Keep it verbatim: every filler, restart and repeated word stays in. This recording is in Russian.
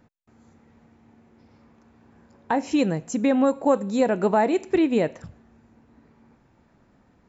афина тебе мой кот гера говорит привет